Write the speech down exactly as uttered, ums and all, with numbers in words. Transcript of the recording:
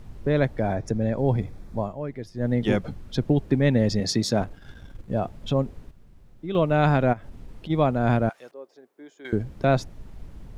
pelkää, että se menee ohi, vaan oikeasti ja niin kuin se putti menee sinne sisään. Ja se on ilo nähdä, kiva nähdä ja toivottavasti pysyy tästä